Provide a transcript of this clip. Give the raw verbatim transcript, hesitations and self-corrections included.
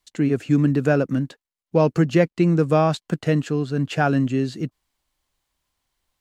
history of human development while projecting the vast potentials and challenges it